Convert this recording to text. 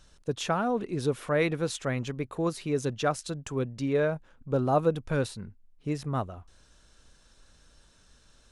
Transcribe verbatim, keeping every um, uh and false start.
The child is afraid of a stranger because he is adjusted to a dear, beloved person, his mother.